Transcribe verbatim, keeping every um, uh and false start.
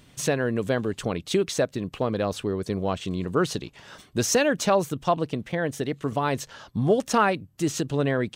Center in November of twenty-two accepted employment elsewhere within Washington University. The center tells the public and parents that it provides multidisciplinary